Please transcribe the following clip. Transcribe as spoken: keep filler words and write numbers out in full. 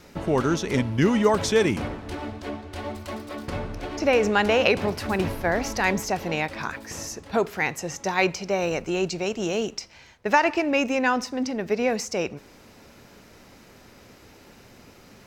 Quarters in New York City. Today is Monday, April twenty-first. I'm Stephanie Cox. Pope Francis died today at the age of eighty-eight. The Vatican made the announcement in a video statement.